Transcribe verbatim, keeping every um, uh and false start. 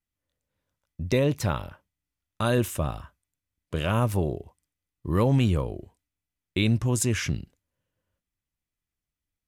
Delta, Alpha, Bravo, Romeo, in position.